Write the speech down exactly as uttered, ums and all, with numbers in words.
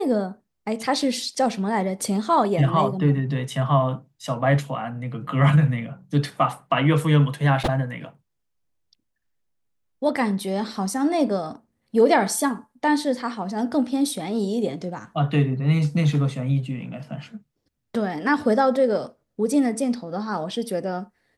那个，哎，他是叫什么来着？秦昊演的那秦昊，个吗？对对对，秦昊小白船那个歌儿的那个，就把把岳父岳母推下山的那个。我感觉好像那个有点儿像，但是它好像更偏悬疑一点，对吧？啊，对对对，那那是个悬疑剧，应该算是。对，那回到这个无尽的尽头的话，我是觉得。